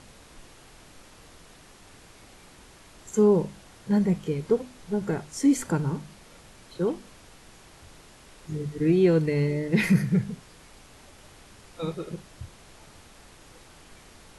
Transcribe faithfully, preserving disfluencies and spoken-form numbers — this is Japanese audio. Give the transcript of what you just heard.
そう、なんだっけ、ど、なんか、スイスかなでしょ？ずるいよね。